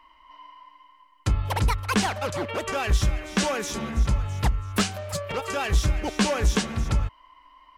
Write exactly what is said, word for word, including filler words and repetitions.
Дальше, больше. Дальше, больше.